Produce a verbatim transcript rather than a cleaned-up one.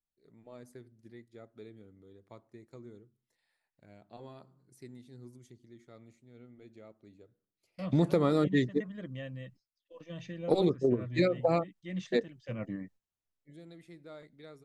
Maalesef direkt cevap veremiyorum, böyle pat diye kalıyorum. Ee, ama senin için hızlı bir şekilde şu an düşünüyorum ve cevaplayacağım. Tamam, Muhtemelen senaryoyu öncelikle genişletebilirim. Yani soracağın şeyler olur varsa olur. senaryo ile Biraz daha ilgili genişletelim senaryoyu. üzerine bir şey daha biraz